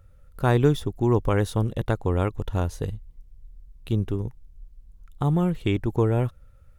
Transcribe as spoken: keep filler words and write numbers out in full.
কাইলৈ চকুৰ অপাৰেশ্যন এটা কৰাৰ কথা আছে কিন্তু আমাৰ সেইটো কৰাৰ